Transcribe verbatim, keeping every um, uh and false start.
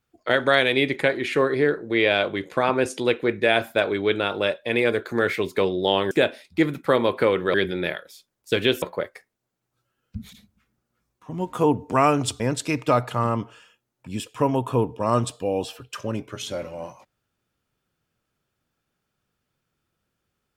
All right, Brian, I need to cut you short here. We uh, we promised Liquid Death that we would not let any other commercials go longer. Give the promo code rather than theirs. So just quick. Promo code Bronze, manscaped dot com. Use promo code Bronze Balls for twenty percent off.